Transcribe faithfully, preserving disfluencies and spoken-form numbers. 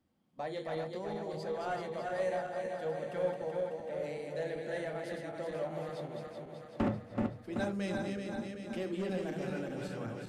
Vaya para YouTube, se vaya para afuera, choco, choco, eh, dale play a ver si todo lo vamos a subir. Finalmente, ¿qué viene en la carrera de